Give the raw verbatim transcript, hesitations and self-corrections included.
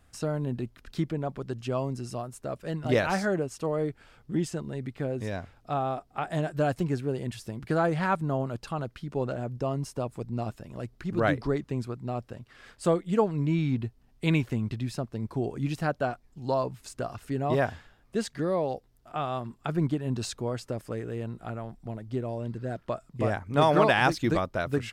concern into keeping up with the Joneses on stuff. And like, yes. I heard a story recently because, yeah. uh, I, and that I think is really interesting because I have known a ton of people that have done stuff with nothing. Like people right. do great things with nothing. So you don't need anything to do something cool. You just have to love stuff, you know? Yeah. This girl, um, I've been getting into score stuff lately, and I don't want to get all into that. But, but yeah, no, I wanted to ask the, you the, about that. The, for sure.